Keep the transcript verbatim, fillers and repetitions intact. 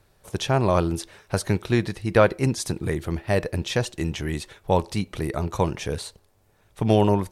The Channel Islands has concluded he died instantly from head and chest injuries while deeply unconscious. For more on all of